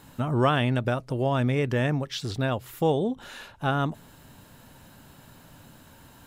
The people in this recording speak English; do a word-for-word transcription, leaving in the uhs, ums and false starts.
Rain about the Waimea Dam, which is now full. Um,